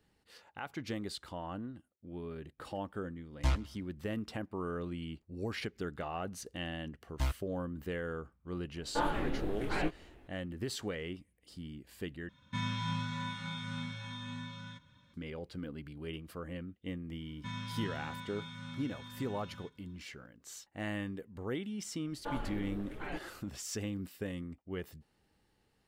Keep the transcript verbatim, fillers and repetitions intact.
After Genghis Khan would conquer a new land, he would then temporarily worship their gods and perform their religious rituals. And this way, he figured, may ultimately be waiting for him in the hereafter, you know, theological insurance. And Brady seems to be doing the same thing with